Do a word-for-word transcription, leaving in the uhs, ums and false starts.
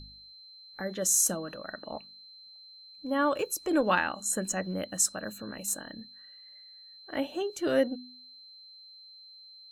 are just so adorable. Now, it's been a while since I've knit a sweater for my son. I hate to ad-